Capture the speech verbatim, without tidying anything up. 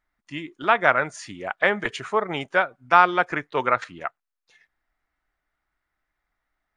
la garanzia è invece fornita dalla crittografia.